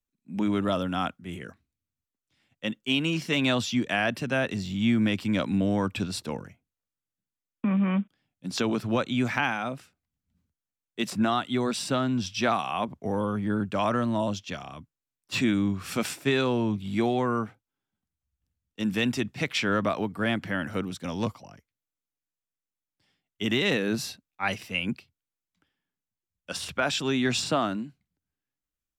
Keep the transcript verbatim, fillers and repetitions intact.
we would rather not be here. And anything else you add to that is you making up more to the story. Mm-hmm. And so with what you have, it's not your son's job or your daughter-in-law's job to fulfill your invented picture about what grandparenthood was going to look like. It is, I think, especially your son,